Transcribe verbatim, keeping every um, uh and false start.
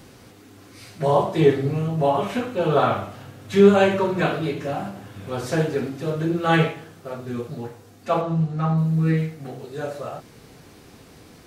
bỏ tiền, bỏ sức ra làm, chưa ai công nhận gì cả, và xây dựng cho đến nay là được một trăm năm mươi bộ gia phả.